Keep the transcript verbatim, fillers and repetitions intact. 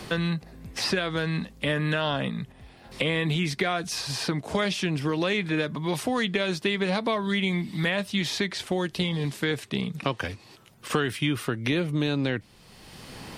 seven, and nine. And he's got some questions related to that. But before he does, David, how about reading Matthew six, fourteen, and fifteen? Okay. For if you forgive men their